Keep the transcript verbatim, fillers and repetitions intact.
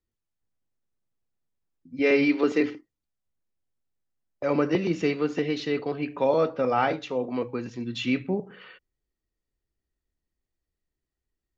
E aí você é uma delícia. Aí você recheia com ricota, light ou alguma coisa assim do tipo.